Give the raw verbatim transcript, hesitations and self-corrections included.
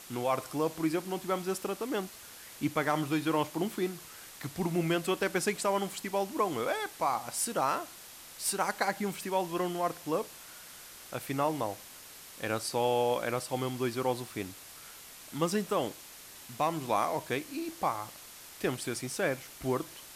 No Art Club, por exemplo, não tivemos esse tratamento. E pagámos dois euros por um fino. Que por momentos eu até pensei que estava num festival de verão. Eu, epá, será? Será que há aqui um festival de verão no Art Club? Afinal, não. Era só, era só mesmo dois euros o fino. Mas então, vamos lá, ok. E pá, temos de ser sinceros. Porto